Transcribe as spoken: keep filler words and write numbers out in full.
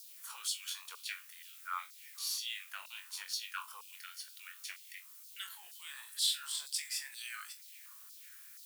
抗书声就降低了，那吸引到按下吸到客户的程度也降低。那会不会是不是仅限只有